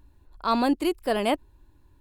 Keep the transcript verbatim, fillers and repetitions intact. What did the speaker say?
आमंत्रित करण्यात